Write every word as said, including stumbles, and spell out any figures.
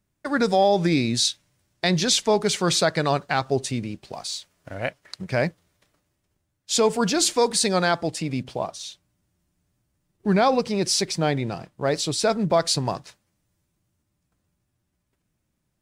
Get rid of all these and just focus for a second on Apple T V Plus. All right. Okay. So if we're just focusing on Apple T V Plus, we're now looking at six ninety-nine, right? So seven bucks a month.